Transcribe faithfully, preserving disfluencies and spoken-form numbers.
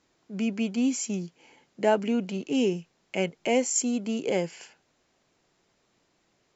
B B D C, W D A and S C D F